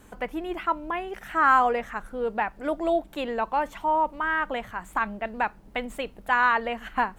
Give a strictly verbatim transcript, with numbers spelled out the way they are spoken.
แต่ที่นี่ทำไม่คาวเลยค่ะคือแบบลูกๆกินแล้วก็ชอบมากเลยค่ะสั่งกันแบบเป็นสิบจานเลยค่ะ